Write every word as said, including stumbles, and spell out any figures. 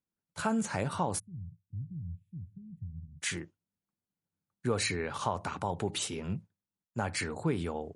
贪财好色不辨是非者有之。若是好打抱不平，那只会有